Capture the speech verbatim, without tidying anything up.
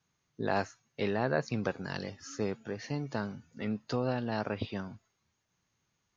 Las heladas invernales se presentan en toda la región.